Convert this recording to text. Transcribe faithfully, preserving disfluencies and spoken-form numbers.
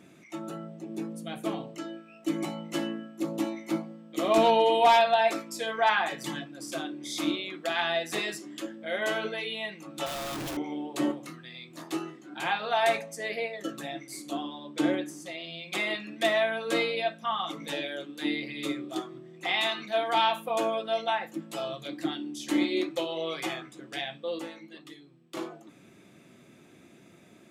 It's my phone. Oh, I like to rise when the sun she rises early in the morning. I like to hear them small birds singing merrily upon their lalum, and hurrah for the life of a country boy, and to ramble in the new